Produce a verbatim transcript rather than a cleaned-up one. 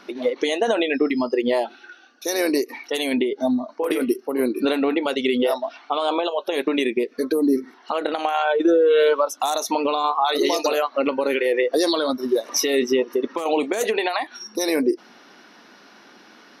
இப்ப எந்த வண்டி டூட்டி மாத்துறீங்க? தேனி வண்டி. தேனி வண்டி. ஆமா. பொடி வண்டி. பொடி வண்டி. இந்த ரெண்டு வண்டி மாத்திக்கிறீங்க. ஆமா. அவங்க அம்மையில மொத்தம் எட்டு வண்டி இருக்கு. எட்டு வண்டி இருக்கு. அங்கிட்ட நம்ம இது ஆர்எஸ் மங்கலம், ஐயம்பாளையம் அங்கிட்ட போறது கிடையாது. ஐயம்பாளையம் மாத்திருக்கீங்க. சரி சரி சரி. இப்ப உங்களுக்கு பேஜ் வண்டி நானே தேனி வண்டி.